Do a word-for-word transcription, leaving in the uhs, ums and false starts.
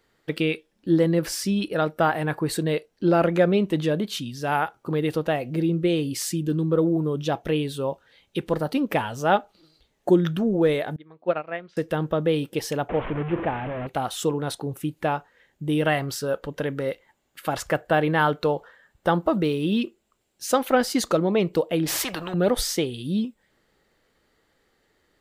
perché l'N F C in realtà è una questione largamente già decisa, come hai detto te, Green Bay seed numero uno già preso e portato in casa, col due abbiamo ancora Rams e Tampa Bay che se la possono giocare, in realtà solo una sconfitta dei Rams potrebbe far scattare in alto Tampa Bay. San Francisco al momento è il seed numero sei,